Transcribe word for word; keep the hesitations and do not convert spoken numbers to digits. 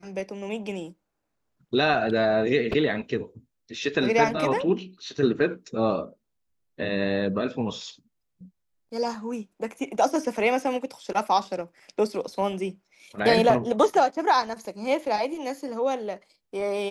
ب تمنمية جنيه. لا ده غ- غلي عن كده. الشتاء اللي غير فات عن ده على كده. طول، الشتاء اللي فات اه, آه ب ألف ونص. يا لهوي ده كتير، انت اصلا السفريه مثلا ممكن تخش لها في عشرة، الاقصر واسوان دي. انا يعني عارف لا انا. بص، لو هتفرق على نفسك، هي في العادي الناس اللي هو اللي